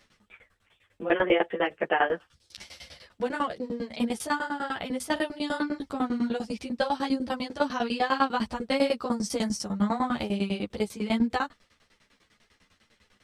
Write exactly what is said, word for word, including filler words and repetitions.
Buenos días, Pilar, ¿qué tal? Bueno, en esa, en esa reunión con los distintos ayuntamientos había bastante consenso, ¿no? Eh, Presidenta,